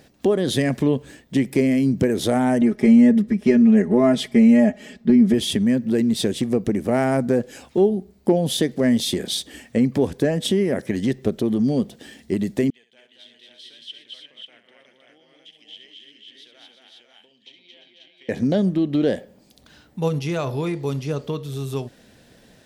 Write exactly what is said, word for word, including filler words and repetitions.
Por exemplo, de quem é empresário, quem é do pequeno negócio, quem é do investimento da iniciativa privada ou consequências. É importante, acredito para todo mundo, ele tem Fernando Duran. Bom dia, Rui, bom dia a todos os ouvintes.